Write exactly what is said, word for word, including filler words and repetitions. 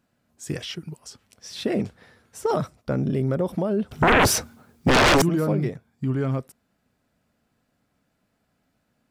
Sehr schön war's. Schön. So, dann legen wir doch mal los. Julian, Julian hat